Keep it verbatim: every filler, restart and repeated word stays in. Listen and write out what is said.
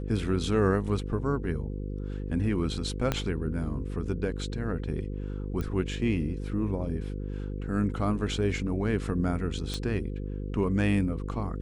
His reserve was proverbial, and he was especially renowned for the dexterity with which he, through life, turned conversation away from matters of state to a main of Cox